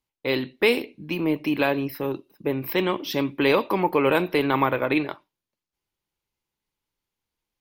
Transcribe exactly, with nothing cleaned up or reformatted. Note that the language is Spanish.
El p-dimetilazobenceno se empleó como colorante en la margarina.